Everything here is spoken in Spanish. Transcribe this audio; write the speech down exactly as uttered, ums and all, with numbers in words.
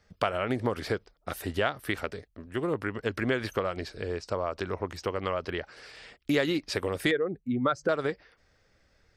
para Alanis Morissette. Hace ya, fíjate, yo creo que el, el primer disco de Alanis eh, estaba Taylor Hawkins tocando la batería. Y allí se conocieron y más tarde